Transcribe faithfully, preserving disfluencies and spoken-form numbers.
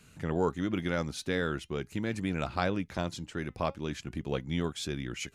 kind of work. You'll be able to get down the stairs, but can you imagine being in a highly concentrated population of people like New York City or Chicago